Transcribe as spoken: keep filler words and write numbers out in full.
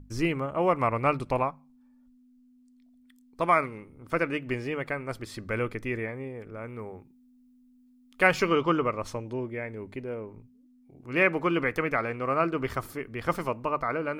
بنزيما اول ما رونالدو طلع، طبعا الفتره ديك بنزيما كان الناس بتسب له كتير يعني، لانه كان شغله كله برا الصندوق يعني وكده، ولعبه كله بيعتمد على انه رونالدو بيخفف بيخفف الضغط عليه، لانه